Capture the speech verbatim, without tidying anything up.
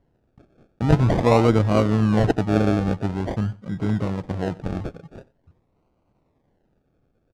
I'm looking forward to having more stability in the position and being done with the whole process.